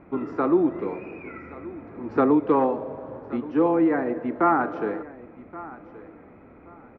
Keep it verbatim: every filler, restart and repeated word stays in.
Un saluto, un saluto di gioia e di pace